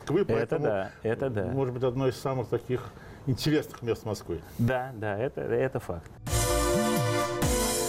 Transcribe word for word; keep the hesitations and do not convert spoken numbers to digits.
Поэтому, это да, это да. Может быть, одно из самых таких интересных мест Москвы. Да, да, это, это факт.